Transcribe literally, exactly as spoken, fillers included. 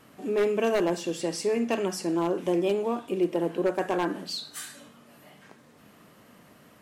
Membre de l'Associació Internacional de Llengua i Literatura Catalanes.